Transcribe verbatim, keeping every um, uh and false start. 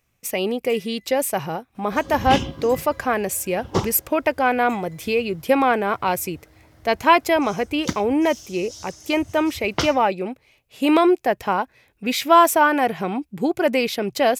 सैनिकैः च सह महतः तोफखानस्य विस्फोटकानां मध्ये युध्यमाना आसीत्, तथा च महति औन्नत्ये अत्यन्तं शैत्यवायुं, हिमं तथा विश्वासानर्हं भूप्रदेशं च